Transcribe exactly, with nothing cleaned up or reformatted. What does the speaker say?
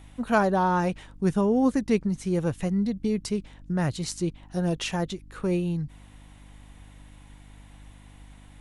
cried I, with all the dignity of offended beauty, majesty, and a tragic queen.